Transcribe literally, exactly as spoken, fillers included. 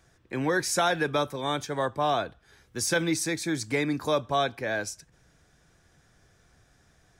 and we're excited about the launch of our pod, the seventy-sixers Gaming Club podcast.